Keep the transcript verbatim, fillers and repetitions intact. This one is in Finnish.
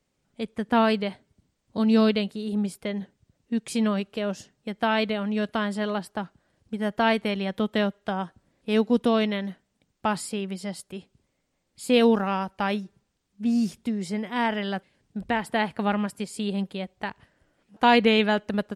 että taide on joidenkin ihmisten yksinoikeus ja taide on jotain sellaista, mitä taiteilija toteuttaa ja joku toinen passiivisesti seuraa tai viihtyy sen äärellä. Me päästään ehkä varmasti siihenkin, että taide ei välttämättä